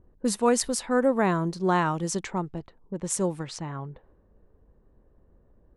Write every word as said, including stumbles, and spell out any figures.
whose voice was heard around loud as a trumpet with a silver sound.